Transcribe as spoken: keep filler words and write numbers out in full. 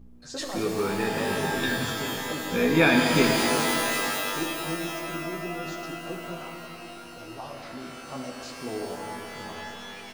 çıkıyor böyle. Ee, yani genç.